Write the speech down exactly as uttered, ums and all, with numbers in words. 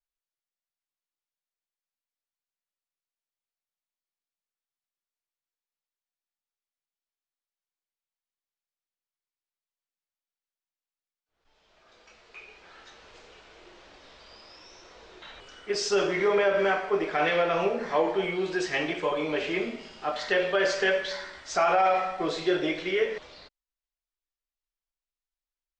इस वीडियो में अब मैं आपको दिखाने वाला हूँ how to use this handy fogging machine. आप स्टेप बाय स्टेप सारा प्रोसीजर देख लिए।